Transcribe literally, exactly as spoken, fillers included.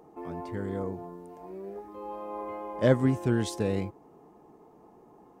Ontario, every Thursday